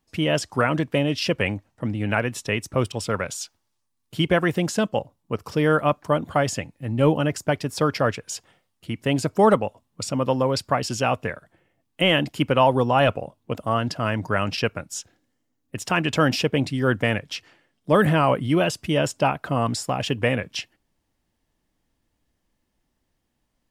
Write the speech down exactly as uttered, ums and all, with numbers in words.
P S Ground Advantage shipping from the United States Postal Service. Keep everything simple with clear upfront pricing and no unexpected surcharges. Keep things affordable with some of the lowest prices out there. And keep it all reliable with on-time ground shipments. It's time to turn shipping to your advantage. Learn how at U S P S dot com slash advantage.